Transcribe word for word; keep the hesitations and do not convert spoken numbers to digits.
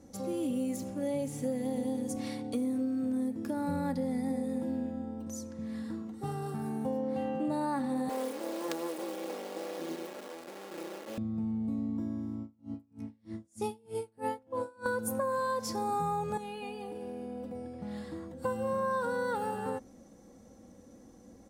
These places in the gardens of my secret worlds that only are